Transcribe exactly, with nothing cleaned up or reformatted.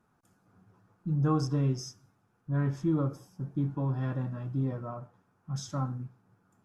In those days, very few of the people had an idea about astronomy.